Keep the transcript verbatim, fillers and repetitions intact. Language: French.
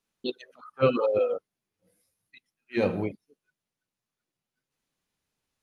Il y a des facteurs, heu, extérieurs, oui.